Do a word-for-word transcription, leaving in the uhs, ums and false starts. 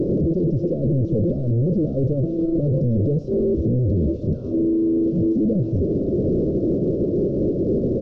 Tätigkeiten zur im Mittelalter war die des Gegner. Jeder